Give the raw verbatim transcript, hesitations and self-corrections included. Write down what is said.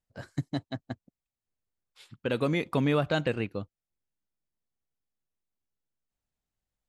Pero comí, comí bastante rico.